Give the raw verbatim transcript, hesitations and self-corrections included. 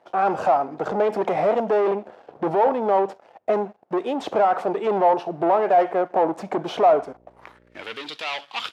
aangaan. De gemeentelijke herindeling, de woningnood en de inspraak van de inwoners op belangrijke politieke besluiten. Ja, we hebben in totaal acht